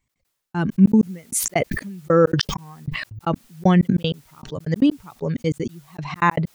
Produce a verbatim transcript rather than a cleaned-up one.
um, movements that converge on uh, one main problem. And the main problem is that you have had